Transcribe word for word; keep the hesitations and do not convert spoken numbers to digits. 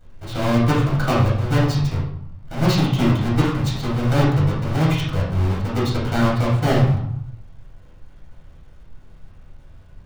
So on a different colour density. And this is due to the differences of the vapour that the moisture got moved in which the clouds are formed.